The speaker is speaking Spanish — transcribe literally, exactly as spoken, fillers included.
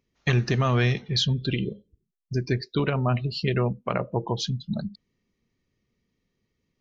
El tema B es un trío, de textura más ligero para pocos instrumentos.